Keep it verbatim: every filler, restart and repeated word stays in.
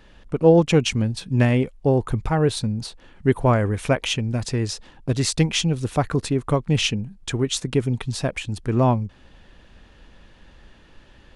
But all judgment, nay, all comparisons, require reflection, that is, a distinction of the faculty of cognition to which the given conceptions belong.